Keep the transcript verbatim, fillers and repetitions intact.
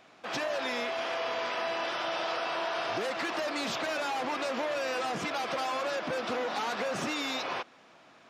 Geli. De câte mișcări a avut nevoie la Sina Traore pentru a găsi